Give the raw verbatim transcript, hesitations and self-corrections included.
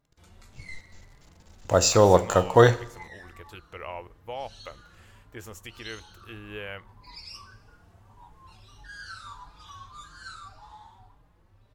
Поселок какой? Olika typer av vapen. Det som sticker ut i